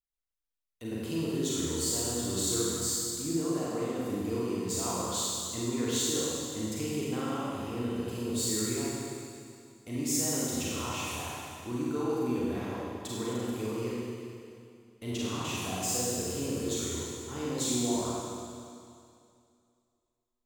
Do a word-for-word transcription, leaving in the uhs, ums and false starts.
And the king of Israel said unto his servants, Do you know that Ramoth in Gilead is ours, and we are still, and take it not out of the hand of the king of Syria? And he said unto Jehoshaphat, Will you go with me to battle, to Ramoth Gilead? And Jehoshaphat said to the king of Israel, I am as you are.